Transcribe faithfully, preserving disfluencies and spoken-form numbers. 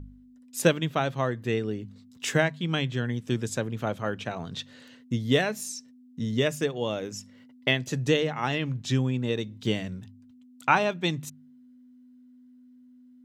seventy-five Hard Daily, tracking my journey through the seventy-five Hard Challenge. Yes, yes it was. And today I am doing it again. I have been... T-